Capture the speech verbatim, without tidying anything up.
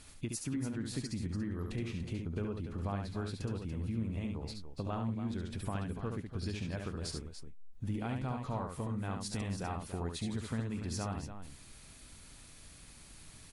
Its three hundred sixty degree rotation capability provides versatility in viewing angles, allowing users to find the perfect position effortlessly. The iPower phone mount stands out for its user-friendly design.